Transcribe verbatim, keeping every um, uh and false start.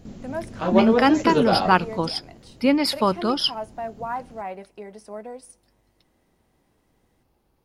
Me encantan los barcos. ¿Tienes fotos?